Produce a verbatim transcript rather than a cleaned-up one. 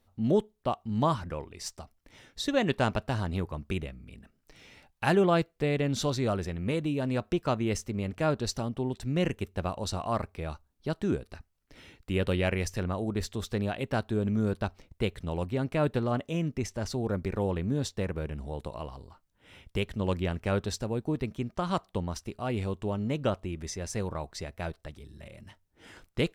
mutta mahdollista. Syvennytäänpä tähän hiukan pidemmin. Älylaitteiden, sosiaalisen median ja pikaviestimien käytöstä on tullut merkittävä osa arkea ja työtä. Tietojärjestelmäuudistusten ja etätyön myötä teknologian käytöllä on entistä suurempi rooli myös terveydenhuoltoalalla. Teknologian käytöstä voi kuitenkin tahattomasti aiheutua negatiivisia seurauksia käyttäjilleen.